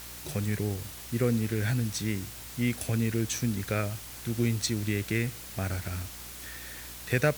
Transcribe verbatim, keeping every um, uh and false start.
권위로 이런 일을 하는지 이 권위를 준 이가 누구인지 우리에게 말하라. 대답